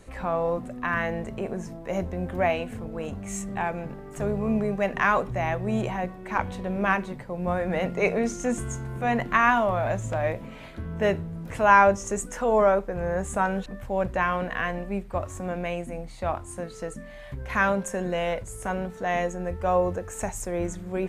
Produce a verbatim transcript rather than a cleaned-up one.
Cold, and it was it had been grey for weeks. Um, so when we went out there, we had captured a magical moment. It was just for an hour or so. The clouds just tore open and the sun poured down, and we've got some amazing shots of just counter-lit sun flares and the gold accessories reef